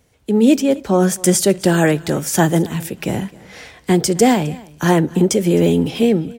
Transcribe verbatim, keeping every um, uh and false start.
immediate past District Director of Southern Africa, and today I am interviewing him.